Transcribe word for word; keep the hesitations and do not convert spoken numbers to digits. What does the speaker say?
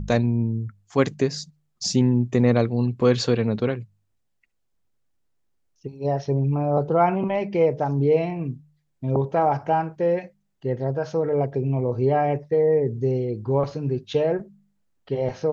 tan fuertes sin tener algún poder sobrenatural. Sí, así mismo otro anime que también me gusta bastante, que trata sobre la tecnología este de Ghost in the Shell, que es